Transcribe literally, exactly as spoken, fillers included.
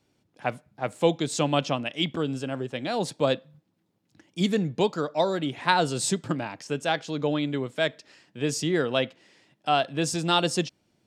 have have focused so much on the aprons and everything else, but even Booker already has a Supermax that's actually going into effect this year. Like, uh, this is not a situation